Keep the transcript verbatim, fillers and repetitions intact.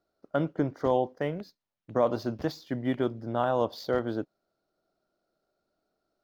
uncontrolled things brought us a distributed denial of service